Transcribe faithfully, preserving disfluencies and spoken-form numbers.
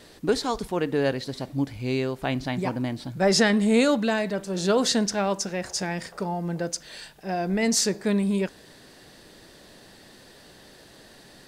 bushalte voor de deur is, dus dat moet heel fijn zijn ja, voor de mensen. Wij zijn heel blij dat we zo centraal terecht zijn gekomen. Dat uh, mensen kunnen hier